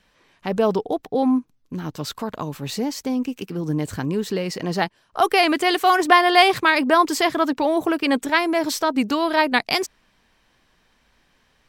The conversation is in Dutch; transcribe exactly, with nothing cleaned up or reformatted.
Hij belde op om, nou het was kwart over zes denk ik. Ik wilde net gaan nieuws lezen en hij zei, oké, okay, mijn telefoon is bijna leeg, maar ik bel om te zeggen dat ik per ongeluk in een trein ben gestapt die doorrijdt naar Enschede.